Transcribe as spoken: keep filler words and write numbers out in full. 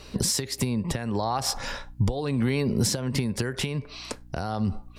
sixteen ten loss. Bowling Green seventeen thirteen. Um,